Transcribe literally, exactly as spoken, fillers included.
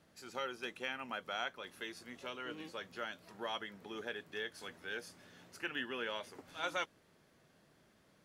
as hard as they can on my back, like facing each other, mm-hmm. and these like giant throbbing blue-headed dicks like this. It's gonna be really awesome. As I